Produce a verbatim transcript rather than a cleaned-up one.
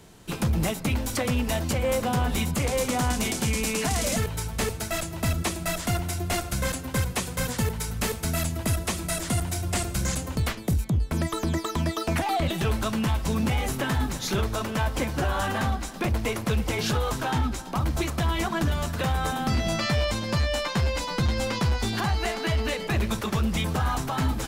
నటించైన చేరాలి ధ్యేయానికి లోకం నాకు నేస్తం శ్లోకం నాకే ప్రాణం పెట్టేస్తుంటే శోకం పంపిస్తాయమలోకం పెరుగుతూ ఉంది పాపం